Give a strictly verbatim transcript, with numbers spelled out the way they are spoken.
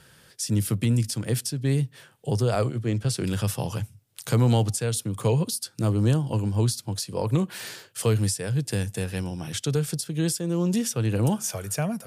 seine Verbindung zum F C B oder auch über ihn persönlich erfahren. Kommen wir mal aber zuerst mit dem Co-Host, neben mir, eurem Host Maxi Wagner. Freue ich mich sehr, heute den Remo Meister zu begrüßen in der Runde. Salut Remo. Salut zusammen.